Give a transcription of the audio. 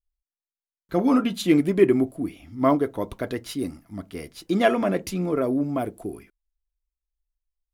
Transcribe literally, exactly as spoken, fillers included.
Kawuono di chieng' dhi bedo mokwe, maonge koth kata chieng' makech. Inyalo mana ting'o raum mar koyo.